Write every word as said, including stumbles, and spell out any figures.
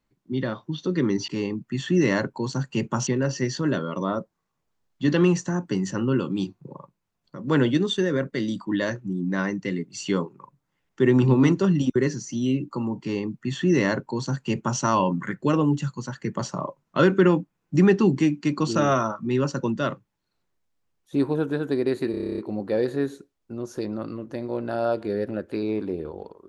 Mira, justo que, men- que empiezo a idear cosas que apasionas eso, la verdad, yo también estaba pensando lo mismo. ¿Ah? O sea, bueno, yo no soy de ver películas ni nada en televisión, ¿no? Pero en mis Ujú. momentos libres, así como que empiezo a idear cosas que he pasado. Recuerdo muchas cosas que he pasado. A ver, pero dime tú, ¿qué, qué Y cosa me ibas a contar? sí, justo eso te quería decir, eh, como que a veces, no sé, no, no tengo nada que ver en la tele o